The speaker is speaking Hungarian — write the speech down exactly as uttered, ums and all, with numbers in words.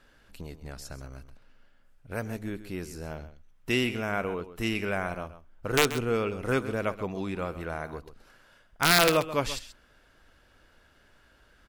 kinyitni a szememet. Remegő kézzel, tégláról téglára, rögről rögre rakom újra a világot. Áll a kast...